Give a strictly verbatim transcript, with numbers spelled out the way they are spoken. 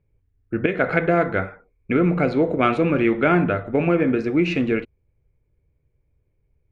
Rebecca Kadaga niwe mukazi w'okubanza omuri Uganda kuba omwebembezi w'ishengero